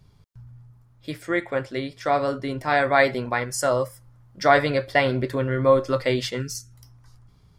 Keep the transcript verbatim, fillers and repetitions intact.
He frequently traveled the entire riding by himself, driving a plane between remote locations.